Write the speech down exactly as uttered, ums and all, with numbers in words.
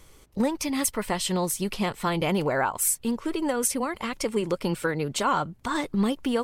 LinkedIn has professionals you can't find anywhere else, including those who aren't actively looking for a new job, but might be